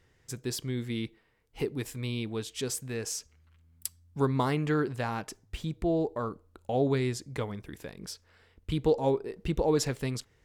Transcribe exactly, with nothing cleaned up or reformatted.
That this movie hit with me was just this reminder that people are always going through things. People, people always have things